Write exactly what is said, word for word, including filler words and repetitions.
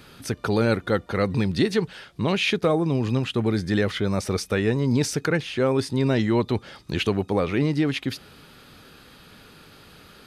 Клэр как к родным детям, но считала нужным, чтобы разделявшее нас расстояние не сокращалось ни на йоту, и чтобы положение девочки...